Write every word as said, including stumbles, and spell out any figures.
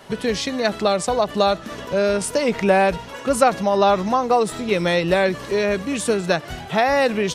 Bütün şirniyyatlar, salatlar, e, steyklər, qızartmalar, mangal üstü yeməklər, e, bir sözlə hər bir